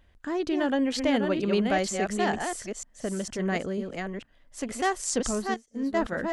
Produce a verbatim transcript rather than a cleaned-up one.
I do yeah, not understand what you mean by success, said Mister Knightley. Success supposes endeavor.